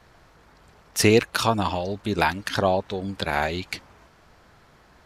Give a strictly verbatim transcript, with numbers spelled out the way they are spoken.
Circa eine halbe Lenkradumdrehung.